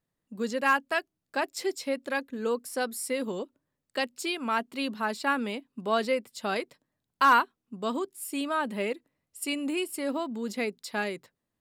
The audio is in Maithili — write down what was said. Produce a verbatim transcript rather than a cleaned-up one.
गुजरातक कच्छ क्षेत्रक लोकसभ सेहो कच्ची मातृभाषामे बजैत छथि आ बहुत सीमा धरि सिन्धी सेहो बुझैत छथि।